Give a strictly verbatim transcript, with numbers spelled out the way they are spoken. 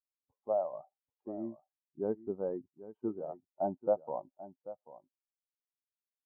flour, cheese, yolks of eggs, sugar, and saffron.